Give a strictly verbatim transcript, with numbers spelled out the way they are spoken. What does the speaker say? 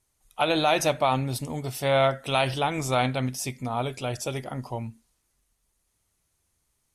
Alle Leiterbahnen müssen ungefähr gleich lang sein, damit die Signale gleichzeitig ankommen.